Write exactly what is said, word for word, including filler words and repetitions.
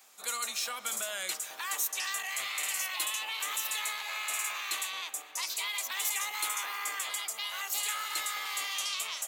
Look at all these shopping bags. I got it!